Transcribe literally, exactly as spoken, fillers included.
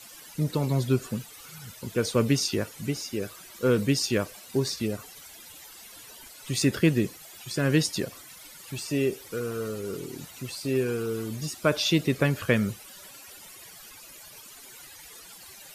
une tendance de fond. Donc qu'elle soit baissière, baissière, euh, baissière, haussière. Tu sais trader, tu sais investir, tu sais, euh, tu sais euh, dispatcher tes time frames.